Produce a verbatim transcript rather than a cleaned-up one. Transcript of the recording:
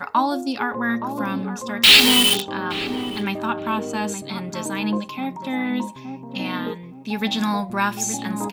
all of the artwork all from the artwork. start to finish, um, and my thought process in designing the characters and the original roughs and